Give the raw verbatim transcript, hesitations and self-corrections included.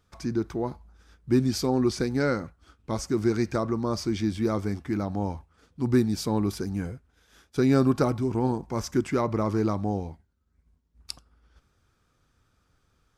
de toi. Bénissons le Seigneur, parce que véritablement ce Jésus a vaincu la mort. Nous bénissons le Seigneur. Seigneur, nous t'adorons parce que tu as bravé la mort.